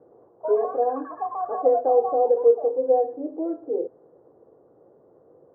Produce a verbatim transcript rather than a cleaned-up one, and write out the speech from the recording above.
E é pra acertar o sal depois que eu puser aqui, por quê?